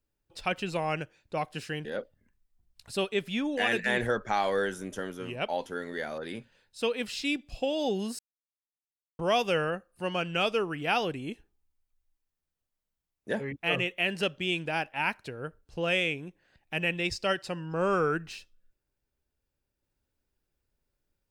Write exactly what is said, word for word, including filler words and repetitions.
touches on Doctor Strange. Yep. So if you want and, to do... and her powers in terms of yep. altering reality. So if she pulls brother from another reality, yeah, and go. It ends up being that actor playing, and then they start to merge